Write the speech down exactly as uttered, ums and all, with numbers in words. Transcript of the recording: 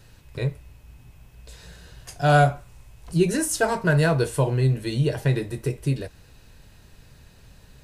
Okay? Euh, il existe différentes manières de former une V I afin de détecter de la